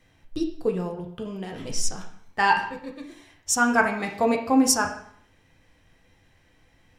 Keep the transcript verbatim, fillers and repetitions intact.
pikkujoulutunnelmissa tämä sankarimme komissaar